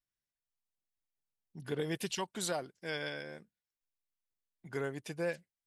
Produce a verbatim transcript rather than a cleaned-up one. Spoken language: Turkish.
Gravity çok güzel. Ee, Gravity'de